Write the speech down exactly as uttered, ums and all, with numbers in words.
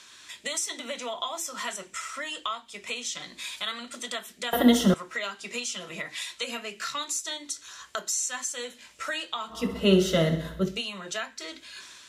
This individual also has a preoccupation, and I'm going to put the def definition of a preoccupation over here. They have a constant, obsessive preoccupation with being rejected,